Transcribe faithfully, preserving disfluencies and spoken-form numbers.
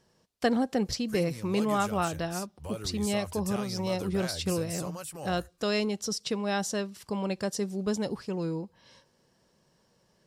Tenhle ten příběh minulá vláda upřímně jako hrozně už rozčiluje. To je něco, s čemu já se v komunikaci vůbec neuchyluju.